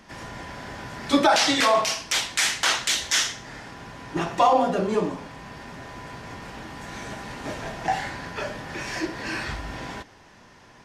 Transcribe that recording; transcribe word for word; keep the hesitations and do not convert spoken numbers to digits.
Tu tá aqui, ó, na palma da minha mão.